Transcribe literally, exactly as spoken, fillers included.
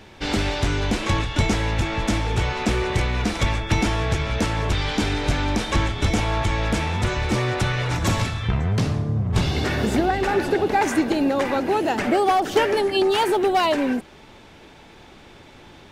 Желаем вам, чтобы каждый день Нового года был волшебным и незабываемым.